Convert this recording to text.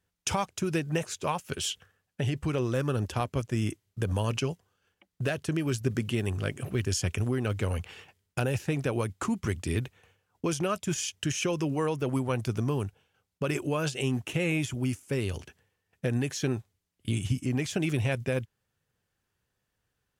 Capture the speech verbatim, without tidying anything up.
talk to the next office. And he put a lemon on top of the, the module. That to me was the beginning. Like, wait a second, we're not going. And I think that what Kubrick did was not to to show the world that we went to the moon, but it was in case we failed. And Nixon, he, he, Nixon even had that